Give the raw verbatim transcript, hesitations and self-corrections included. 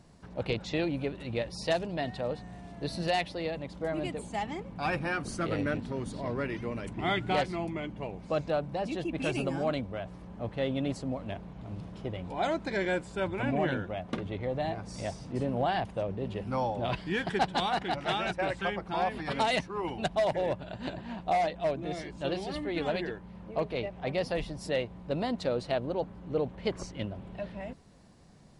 Okay, two. You give you get seven Mentos. This is actually an experiment. You get that seven? I have seven yeah, Mentos already, don't I, Pete? I got yes. no Mentos. But uh, that's you just because of the them. morning breath. Okay, you need some more. No, I'm kidding. Well, I don't think I got seven the in morning here. breath. Did you hear that? Yes. Yeah. You didn't laugh though, did you? No. no. You could talk and count at the same time. And I, it's true. No. All right. Oh, this. Right, so now this is for you. Let me. Do, okay. I guess I should say the Mentos have little little pits in them. Okay.